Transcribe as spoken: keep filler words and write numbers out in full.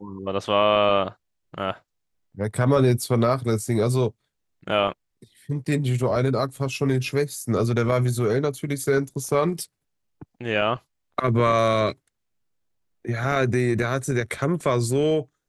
Aber das war, ja, Ja, kann man jetzt vernachlässigen. Also, ja, ich finde den Digital Island Arc fast schon den schwächsten. Also, der war visuell natürlich sehr interessant, ja, aber ja, der, der hatte, der Kampf war so.